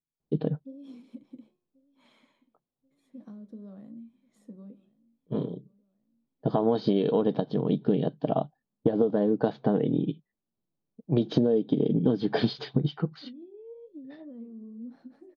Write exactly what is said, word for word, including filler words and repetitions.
てたよ。アウトドアやね。すごい。うん。だからもし俺たちも行くんやったら、宿代浮かすために、道の駅で野宿してもいいかもしれない。えー、嫌だよ。